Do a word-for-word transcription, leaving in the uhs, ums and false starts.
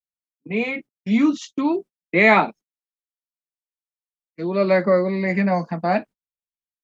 need used to dare এগুলো লেখো, এগুলো লিখে নাও খাতায়।